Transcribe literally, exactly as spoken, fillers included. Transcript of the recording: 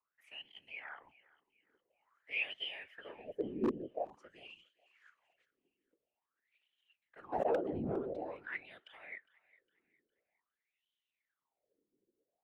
Send in the arrow. They are there for the whole today. But without any wrongdoing on your part.